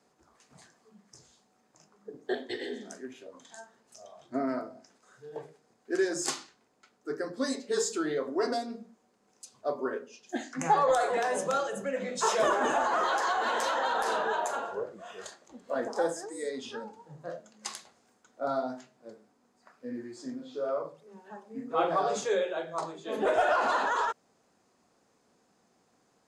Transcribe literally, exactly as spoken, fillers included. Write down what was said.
It's not your show. Uh, it is The Complete History of Women Abridged. All right, guys. Well, it's been a good show. By Thespiation. Uh, have any of you seen the show? Yeah. I probably should. I probably should.